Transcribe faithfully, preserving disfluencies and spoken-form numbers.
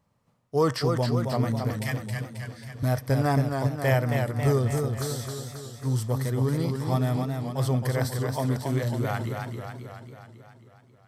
Olcsóbban, mint amennyiben kerül, mert te nem a termékből fogsz pluszba kerülni, hanem azon keresztül, amit ő előállít.